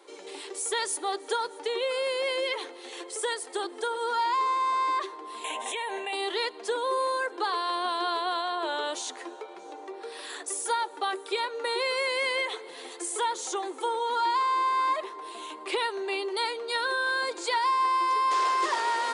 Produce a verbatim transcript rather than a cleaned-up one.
Все сто до ти, все сто до е, je miri tur bashk. Sa pak jemi, sa shumë vuar, kemi në një gjë.